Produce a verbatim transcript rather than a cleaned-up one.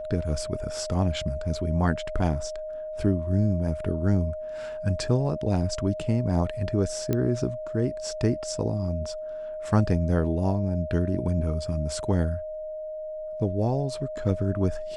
looked at us with astonishment as we marched past, through room after room, until at last we came out into a series of great state salons, fronting their long and dirty windows on the square. The walls were covered with